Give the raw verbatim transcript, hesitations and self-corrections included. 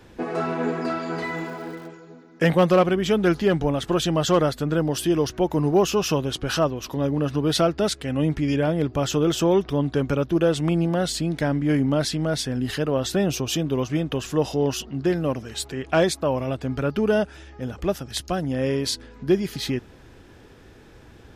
En cuanto a la previsión del tiempo, en las próximas horas tendremos cielos poco nubosos o despejados, con algunas nubes altas que no impedirán el paso del sol, con temperaturas mínimas sin cambio y máximas en ligero ascenso, siendo los vientos flojos del nordeste. A esta hora la temperatura en la Plaza de España es de diecisiete.